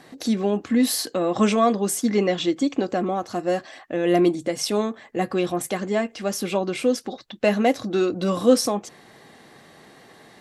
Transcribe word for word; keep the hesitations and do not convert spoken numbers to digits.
qui vont plus euh, rejoindre aussi l'énergétique, notamment à travers euh, la méditation, la cohérence cardiaque, tu vois, ce genre de choses pour te permettre de, de ressentir